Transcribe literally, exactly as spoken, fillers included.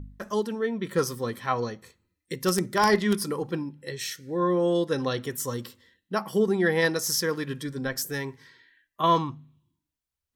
Elden Ring because of like how like it doesn't guide you. It's an open-ish world, and like it's like not holding your hand necessarily to do the next thing. Um,